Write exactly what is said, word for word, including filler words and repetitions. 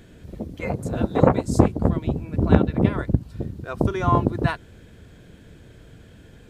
get a little bit sick from eating the cloud in a garrick. Now, fully armed with that